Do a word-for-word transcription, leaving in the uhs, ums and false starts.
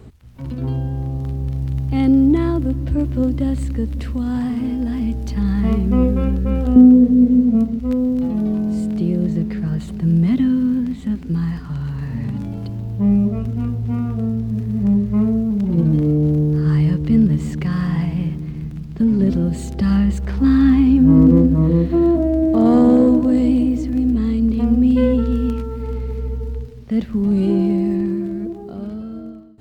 And now the purple dusk of twilight time steals across the meadows of my heart. High up in the sky, the little stars climb, always reminding me that we're